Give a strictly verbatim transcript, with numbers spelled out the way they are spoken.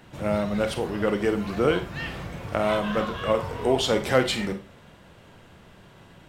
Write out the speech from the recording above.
um, and that's what we've got to get them to do. Um, but also coaching them.